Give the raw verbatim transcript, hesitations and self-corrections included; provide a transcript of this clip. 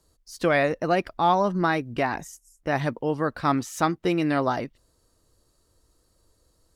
story. I like all of my guests that have overcome something in their life